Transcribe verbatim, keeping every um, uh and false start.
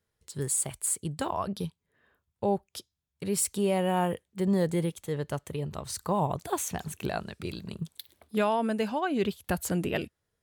vi sätts idag. Och riskerar det nya direktivet att rent av skada svensk lönebildning? Ja, men det har ju riktats en del